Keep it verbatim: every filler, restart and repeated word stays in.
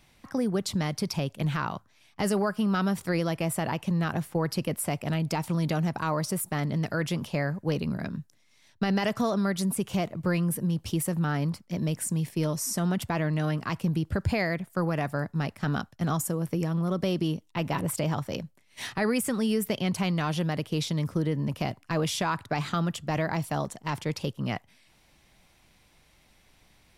exactly which med to take and how. As a working mom of three, like I said, I cannot afford to get sick, and I definitely don't have hours to spend in the urgent care waiting room. My medical emergency kit brings me peace of mind. It makes me feel so much better knowing I can be prepared for whatever might come up. And also with a young little baby, I gotta stay healthy. I recently used the anti-nausea medication included in the kit. I was shocked by how much better I felt after taking it.